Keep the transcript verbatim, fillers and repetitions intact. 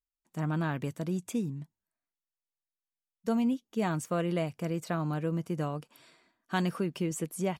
där man arbetade i team. Dominique är ansvarig läkare i traumarummet idag. Han är sjukhusets hjärta